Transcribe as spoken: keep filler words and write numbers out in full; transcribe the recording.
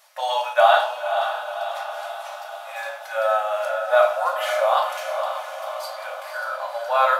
below the dot. And uh, that workshop, let's get up here on the ladder.